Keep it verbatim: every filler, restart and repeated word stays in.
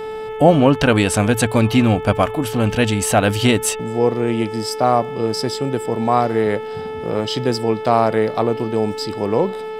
Omul trebuie să învețe continuu pe parcursul întregii sale vieți. Vor exista sesiuni de formare și dezvoltare alături de un psiholog